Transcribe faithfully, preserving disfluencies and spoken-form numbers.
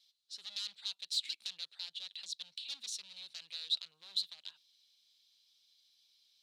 So the nonprofit Street Vendor Project has been canvassing the new vendors on Roosevelt Avenue.